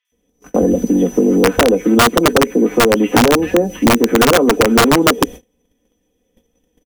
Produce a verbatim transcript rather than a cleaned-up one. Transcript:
para la asignación universal. La asignación me parece que fue alucinante y hay que celebrarlo cuando algunos